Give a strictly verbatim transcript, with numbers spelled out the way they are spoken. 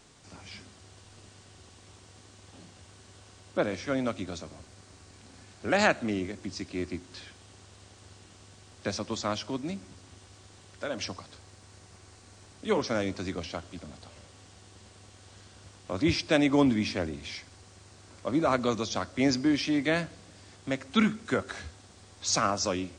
Veres Janinak igaza van. Lehet még egy picikét itt teszatozáskodni, de nem sokat. Gyorsan eljön itt az igazság pillanata. Az isteni gondviselés, a világgazdaság pénzbősége, meg trükkök százai